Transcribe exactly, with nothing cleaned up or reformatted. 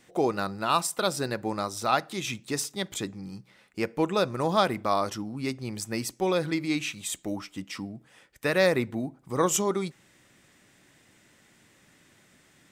Oko na nástraze nebo na zátěži těsně před ní je podle mnoha rybářů jedním z nejspolehlivějších spouštěčů, které rybu v rozhodující